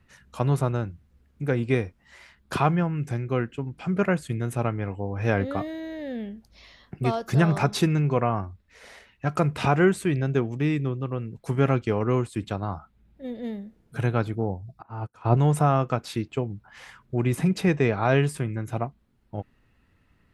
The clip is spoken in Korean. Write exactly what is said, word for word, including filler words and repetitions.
간호사는, 그러니까 이게 감염된 걸 좀 판별할 수 있는 사람이라고 해야 할까? 음, 이게 그냥 맞아. 다치는 거랑 약간 다를 수 있는데 우리 눈으로는 구별하기 어려울 수 있잖아. 응, 응. 그래가지고, 아, 간호사 같이 좀 우리 생체에 대해 알 수 있는 사람? 어,